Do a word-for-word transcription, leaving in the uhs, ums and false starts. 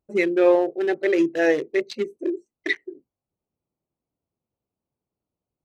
haciendo una peleita de, de chistes.